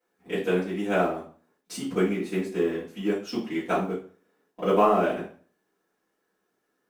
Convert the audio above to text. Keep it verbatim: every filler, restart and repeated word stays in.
efter de her ti point i de seneste fire Superliga-kampe. Og der var